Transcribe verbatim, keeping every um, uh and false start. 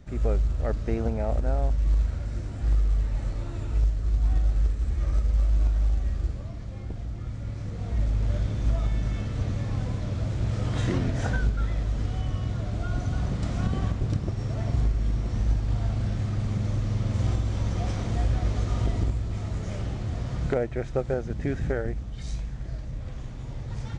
People are bailing out now. Guy dressed up as a tooth fairy.